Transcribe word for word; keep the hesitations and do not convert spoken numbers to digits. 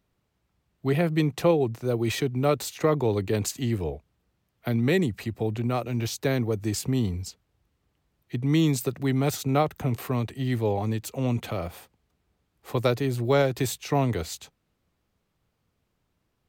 We have been told that we should not struggle against evil, and many people do not understand what this means. It means that we must not confront evil on its own turf, for that is where it is strongest.